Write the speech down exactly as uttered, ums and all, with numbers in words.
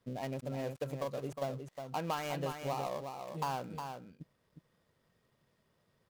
I know something that's difficult, at least on, on my end as well. Um, um,